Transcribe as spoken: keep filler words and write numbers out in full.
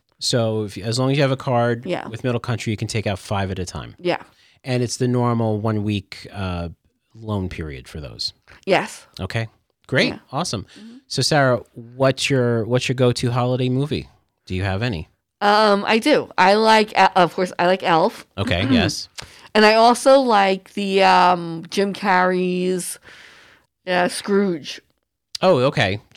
So if, as long as you have a card yeah. with Middle Country, you can take out five at a time. Yeah. And it's the normal one week uh, loan period for those. Yes. Okay. Great. Yeah. Awesome. Mm-hmm. So Sarah, what's your what's your go-to holiday movie? Do you have any? Um, I do. I like, of course, I like Elf. Okay. Yes. And I also like the um, Jim Carrey's uh, Scrooge. Oh, okay.